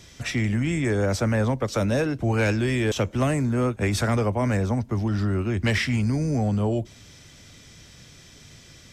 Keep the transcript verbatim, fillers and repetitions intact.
Chez lui, euh, à sa maison personnelle, pour aller euh, se plaindre, là, euh, il ne se rendra pas à la maison, je peux vous le jurer. Mais chez nous, on a aucun